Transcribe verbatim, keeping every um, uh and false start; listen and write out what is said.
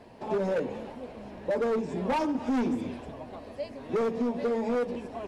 But there is one thing that you can have